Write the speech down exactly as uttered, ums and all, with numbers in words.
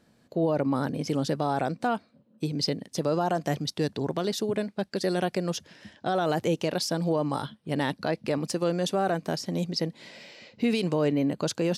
kuormaa, niin silloin se vaarantaa ihmisen, se voi vaarantaa esimerkiksi työturvallisuuden, vaikka siellä rakennusalalla, että ei kerrassaan huomaa ja näe kaikkea, mutta se voi myös vaarantaa sen ihmisen hyvinvoinnin, koska jos